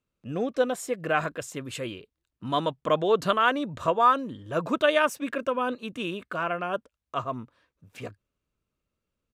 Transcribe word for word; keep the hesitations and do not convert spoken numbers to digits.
नूतनस्य ग्राहकस्य विषये मम प्रबोधनानि भवान् लघुतया स्वीकृतवान् इति कारणात् अहं व्यग्रः।